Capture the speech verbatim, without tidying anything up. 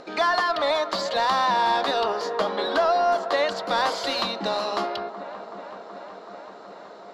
Regálame tus labios, dámelos despacito.